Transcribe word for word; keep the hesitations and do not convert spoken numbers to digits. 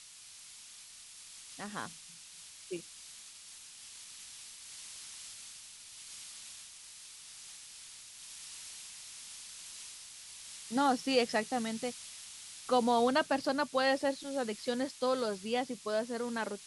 Ajá, sí. No, sí, exactamente. Como una persona puede hacer sus adicciones todos los días y puede hacer una rutina